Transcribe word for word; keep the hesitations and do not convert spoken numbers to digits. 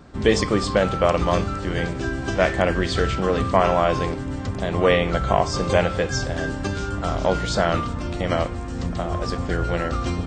Basically spent about a month doing that kind of research and really finalizing and weighing the costs and benefits, and uh, ultrasound came out uh, as a clear winner.